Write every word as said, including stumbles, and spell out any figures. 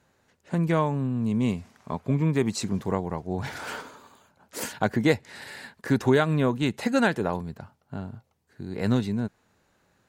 현경님이 어, 공중제비 지금 돌아보라고. 아 그게 그 도약력이 퇴근할 때 나옵니다. 아, 그 에너지는